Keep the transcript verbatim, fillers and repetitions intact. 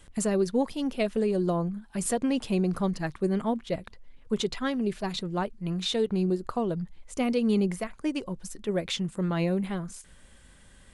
As I was walking carefully along, I suddenly came in contact with an object, which a timely flash of lightning showed me was a column standing in exactly the opposite direction from my own house.